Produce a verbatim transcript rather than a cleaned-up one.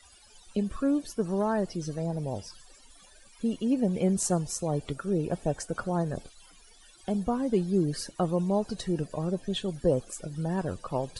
improves the varieties of animals. He even in some slight degree affects the climate, and by the use of a multitude of artificial bits of matter called